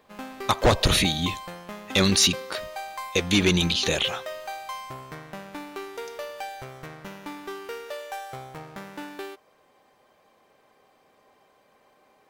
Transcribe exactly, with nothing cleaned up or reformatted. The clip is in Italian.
Ha quattro figli, è un Sikh e vive in Inghilterra.